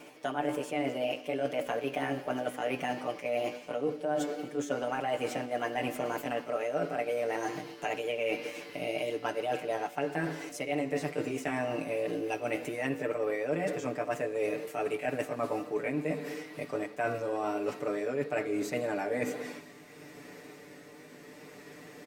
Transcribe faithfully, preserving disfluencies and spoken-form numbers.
tomar decisiones de qué lote fabrican, cuándo lo fabrican, con qué productos, incluso tomar la decisión de mandar información al proveedor para que llegue, la, para que llegue eh, el material que le haga falta. Serían empresas que utilizan eh, la conectividad entre proveedores, que son capaces de fabricar de forma concurrente, eh, conectando a los proveedores para que diseñen a la vez